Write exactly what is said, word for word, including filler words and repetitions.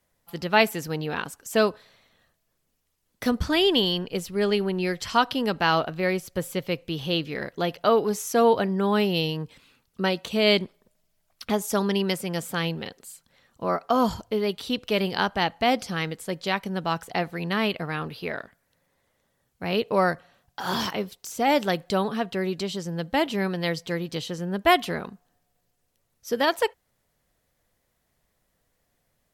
the devices when you ask. So complaining is really when you're talking about a very specific behavior, like, oh, it was so annoying. My kid has so many missing assignments. Or, oh, they keep getting up at bedtime. It's like Jack in the Box every night around here, right? Or uh, I've said, like, don't have dirty dishes in the bedroom, and there's dirty dishes in the bedroom. So that's a